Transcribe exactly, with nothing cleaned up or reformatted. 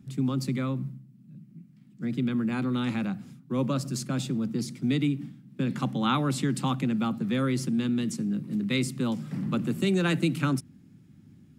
two months ago. Ranking Member Nadeau and I had a robust discussion with this committee. Been a couple hours here talking about the various amendments in the, in the base bill. But the thing that I think counts